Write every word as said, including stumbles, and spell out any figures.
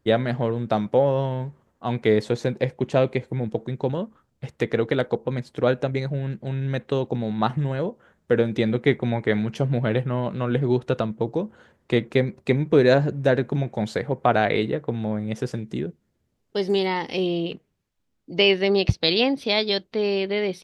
Ya mejor un tampón, aunque eso es- he escuchado que es como un poco incómodo. Este, creo que la copa menstrual también es un, un método como más nuevo, pero entiendo que como que a muchas mujeres no, no les gusta tampoco. ¿Qué, qué, qué me podrías dar como consejo para ella, como en ese sentido? Pues mira, eh, desde mi experiencia, yo te he de decir